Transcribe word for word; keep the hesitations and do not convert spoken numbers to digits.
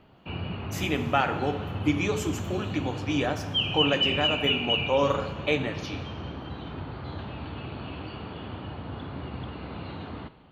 Sin embargo, vivió sus últimos días con la llegada del motor Energy.